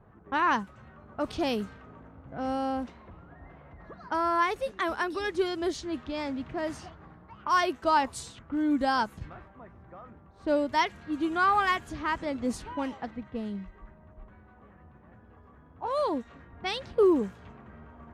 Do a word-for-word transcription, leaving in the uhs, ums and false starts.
Ah, okay. Uh, uh, I think I, I'm gonna do the mission again because I got screwed up. So that you do not want that to happen at this point of the game. Oh, thank you.